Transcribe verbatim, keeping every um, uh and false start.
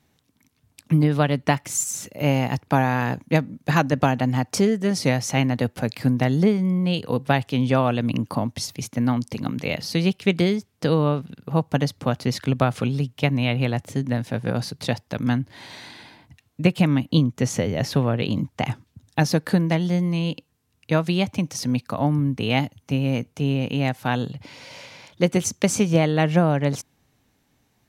nu var det dags eh, att bara... Jag hade bara den här tiden så jag signade upp för Kundalini och varken jag eller min kompis visste någonting om det. Så gick vi dit och hoppades på att vi skulle bara få ligga ner hela tiden för vi var så trötta. Men det kan man inte säga, så var det inte. Alltså Kundalini, jag vet inte så mycket om det. Det, det är i alla fall lite speciella rörelser.